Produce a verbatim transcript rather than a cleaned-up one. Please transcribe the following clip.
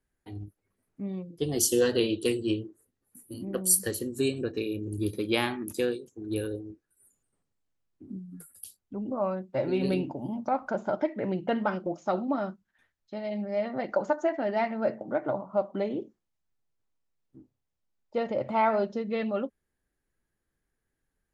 Ừ. Chứ ngày xưa thì chơi gì, lúc Ừ. thời sinh viên rồi thì mình nhiều thời gian mình chơi, còn giờ Ừ. Đúng rồi, tại vì mình cái- cũng có cơ- sở thích để mình cân bằng cuộc sống mà, cho nên thế vậy cậu sắp xếp thời gian như vậy cũng rất là hợp lý. Chơi thể thao rồi chơi game một lúc